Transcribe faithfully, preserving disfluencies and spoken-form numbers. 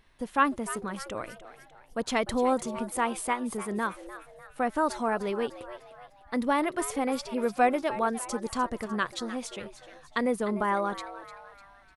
the frankness of my story, which I told in concise sentences enough, for I felt horribly weak. And when it was finished, he reverted at once to the topic of natural history and his own biological